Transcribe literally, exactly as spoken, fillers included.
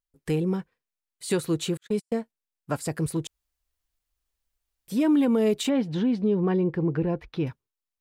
Тельма, все случившееся, во всяком случае, отъемлемая часть жизни в маленьком городке.